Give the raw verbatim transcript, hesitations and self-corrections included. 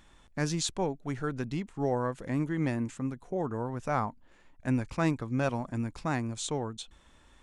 As he spoke, we heard the deep roar of angry men from the corridor without, and the clank of metal and the clang of swords.